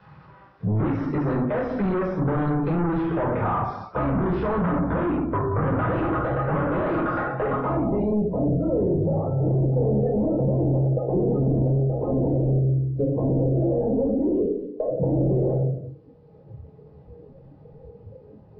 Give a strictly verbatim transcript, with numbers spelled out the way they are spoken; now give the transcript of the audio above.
This is an S B S Learn English podcast. English on the plate.